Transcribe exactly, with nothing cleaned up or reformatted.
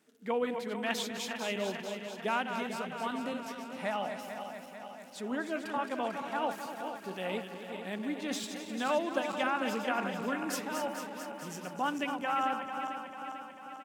go into a message titled, God Gives Abundant Health. So we're going to talk about health today, and we just know that God is a God who brings health. He's an abundant God.